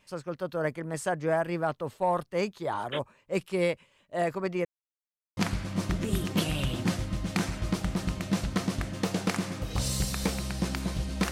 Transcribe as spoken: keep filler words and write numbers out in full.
ascoltatore, che il messaggio è arrivato forte e chiaro e che, eh, come dire,